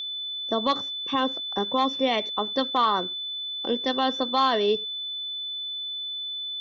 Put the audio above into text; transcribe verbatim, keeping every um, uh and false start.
The fox pounced across the edge of the farm, only to find Safari.